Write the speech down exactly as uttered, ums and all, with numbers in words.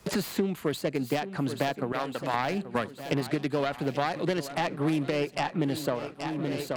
let's assume for a second Dak comes back around the bye right. and is good to go after the bye. Well, then it's at Green Bay, at Minnesota. At Minnesota.